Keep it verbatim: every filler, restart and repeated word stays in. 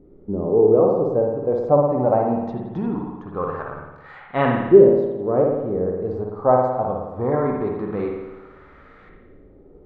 No, or we also sense that there's something that I need to do to go to heaven. And this right here is the crux of a very big debate